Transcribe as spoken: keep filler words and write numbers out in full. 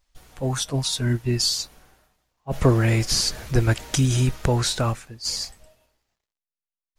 Postal Service operates the McGehee Post Office.